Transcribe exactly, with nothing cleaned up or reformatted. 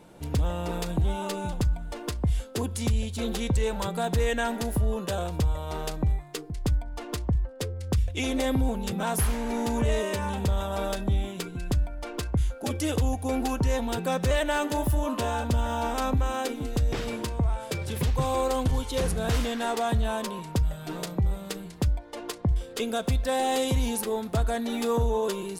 manye kuti chinjite mwakapena ngufunda mama ine muni masule ni manye kuti ukungute mwakapena ngufunda mama yeah. Chifuka orongu chezga ine nabanyani mama ingapita irizgo mpaka niyo is